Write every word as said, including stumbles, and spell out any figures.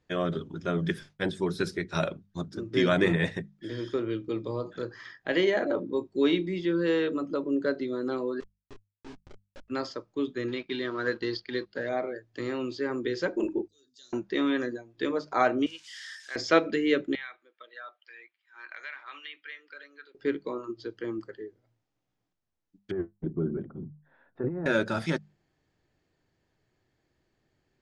और मतलब defence forces के खा- बहुत दीवाने बिल्कुल हैं। बिल्कुल बिल्कुल बहुत। अरे यार अब कोई भी जो है मतलब उनका दीवाना हो जाए, अपना सब कुछ देने के लिए हमारे देश के लिए तैयार रहते हैं। उनसे हम बेशक उनको जानते हो या ना जानते हो, बस आर्मी शब्द ही अपने आप में पर्याप्त है कि हाँ, अगर हम नहीं प्रेम करेंगे तो फिर कौन उनसे प्रेम करेगा। बिल्कुल बिल्कुल। चलिए, अ, काफी